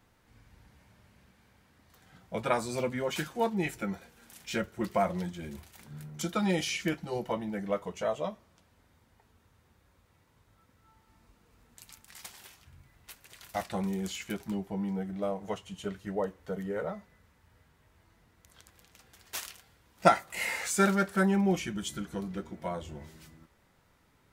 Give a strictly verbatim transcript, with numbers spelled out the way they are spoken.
Od razu zrobiło się chłodniej w ten ciepły, parny dzień. Czy to nie jest świetny upominek dla kociarza? A to nie jest świetny upominek dla właścicielki White Terriera? Tak, serwetka nie musi być tylko do dekupażu.